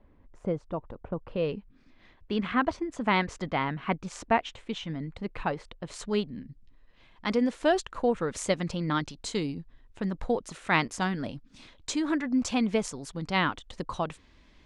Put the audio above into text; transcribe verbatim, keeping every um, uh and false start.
says Doctor Cloquet. The inhabitants of Amsterdam had dispatched fishermen to the coast of Sweden, and in the first quarter of seventeen ninety-two, from the ports of France only, two hundred ten vessels went out to the cod.